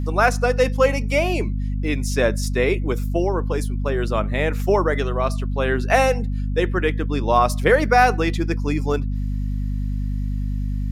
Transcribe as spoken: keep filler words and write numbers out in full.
And last night they played a game in said state with four replacement players on hand, four regular roster players, and they predictably lost very badly to the Cleveland